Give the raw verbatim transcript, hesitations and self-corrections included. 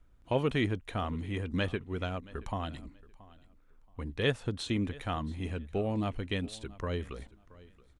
Poverty had come, he had met it without repining. When death had seemed to come, he had borne up against it bravely.